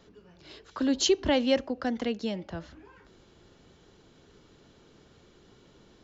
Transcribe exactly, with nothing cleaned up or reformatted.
включи проверку контрагентов